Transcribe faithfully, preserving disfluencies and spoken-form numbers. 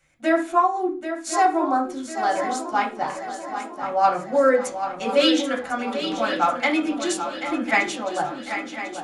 There followed there several months of letters like that. A lot of words, evasion of coming to the point about anything, just conventional letters.